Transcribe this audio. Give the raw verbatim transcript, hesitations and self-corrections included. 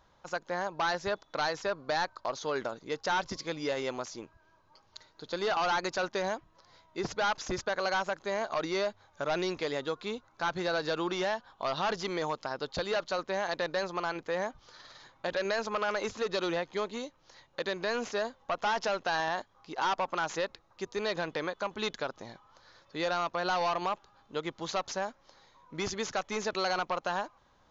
सकते हैं bicep, tricep, back और शोल्डर, ये चार चीज़ के लिए है ये मशीन। तो चलिए और आगे चलते हैं। इस पे आप सिक्स पैक लगा सकते हैं और ये रनिंग के लिए है, जो कि काफ़ी ज़्यादा ज़रूरी है और हर जिम में होता है। तो चलिए अब चलते हैं, अटेंडेंस बनाते हैं। अटेंडेंस बनाना इसलिए ज़रूरी है क्योंकि अटेंडेंस से पता चलता है कि आप अपना सेट कितने घंटे में कंप्लीट करते हैं। तो ये रहा पहला वार्म अप, जो कि पुशअप्स है। बीस बीस का तीन सेट लगाना पड़ता है।